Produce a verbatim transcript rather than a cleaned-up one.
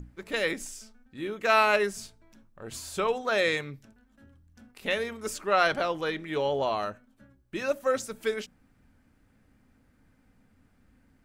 the case. You guys are so lame. Can't even describe how lame you all are. Be the first to finish.